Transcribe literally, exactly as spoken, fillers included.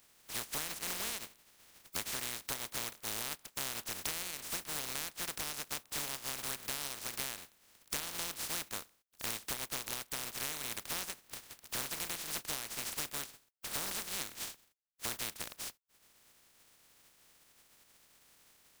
Your friends can win. Make sure to use promo code LOCKEDON today and Sleeper will match your deposit up to one hundred dollars. Again, download Sleeper and use promo code LOCKEDON today when you deposit. Terms and conditions apply. See Sleeper's terms of use for details.